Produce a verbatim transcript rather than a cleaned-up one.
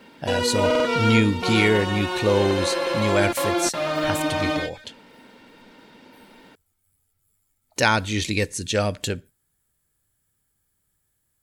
Uh, so new gear, new clothes, new outfits have to be bought. Dad usually gets the job to